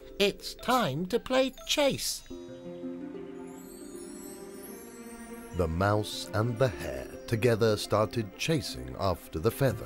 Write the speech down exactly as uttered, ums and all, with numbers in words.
It's time to play chase. The mouse and the hare together started chasing after the feather.